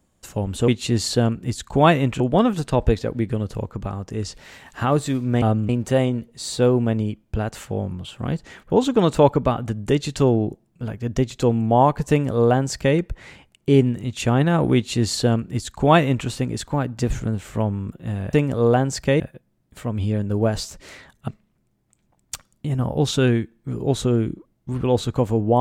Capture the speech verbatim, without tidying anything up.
form. So, which is um, it's quite interesting. One of the topics that we're going to talk about is how to ma- um, maintain so many platforms. Right. We're also going to talk about the digital, like the digital marketing landscape in China, which is um, it's quite interesting. It's quite different from uh, thing landscape from here in the West. Um, you know, also also we will also cover why.